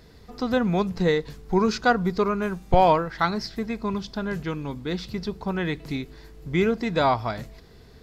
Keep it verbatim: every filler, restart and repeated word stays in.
ভক্তদের মধ্যে পুরস্কার বিতরণের পর সাংস্কৃতিক অনুষ্ঠানের জন্য বেশ কিছুক্ষণের একটি বিরতি দেওয়া হয়।